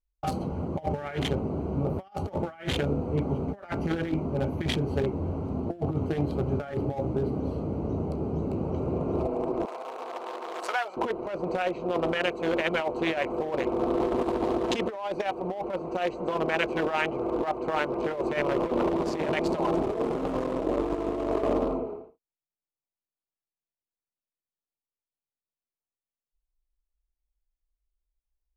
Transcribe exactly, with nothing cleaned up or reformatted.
operation. And the fast operation equals productivity and efficiency, all good things for today's modern business. So that was a quick presentation on the Manitou M L T eight forty. Keep your eyes out for more presentations on the Manitou range of rough terrain materials handling equipment. See you next time.